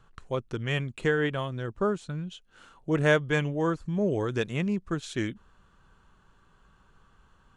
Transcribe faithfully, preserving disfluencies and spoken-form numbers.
what the men carried on their persons would have been worth more than any pursuit